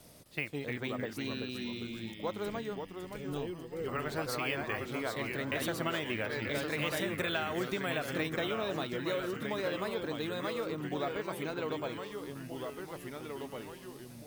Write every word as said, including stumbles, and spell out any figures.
Sí, sí, el veinticuatro de mayo. No, yo creo que es el siguiente. Esa semana hay liga, sí. Es entre la última y la treinta y uno de mayo. El, día, el último día de mayo, treinta y uno de mayo, en Budapest, la final de la Europa League.